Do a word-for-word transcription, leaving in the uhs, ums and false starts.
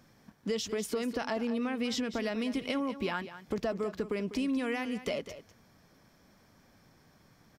Dhe shpresojmë të arrijmë një marrëveshje me Parlamentin Evropian për ta bërë këtë premtim një realitet.